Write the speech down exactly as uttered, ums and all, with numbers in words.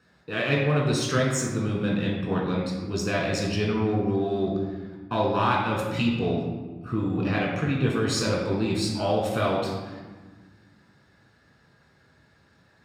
Yeah, I think one of the strengths of the movement in Portland was that, as a general rule, a lot of people who had a pretty diverse set of beliefs all felt